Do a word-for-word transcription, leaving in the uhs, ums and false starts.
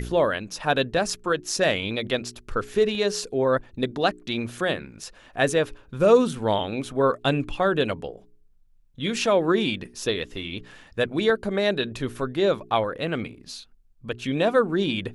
Florence had a desperate saying against perfidious or neglecting friends, as if those wrongs were unpardonable. "You shall read," saith he, "that we are commanded to forgive our enemies, but you never read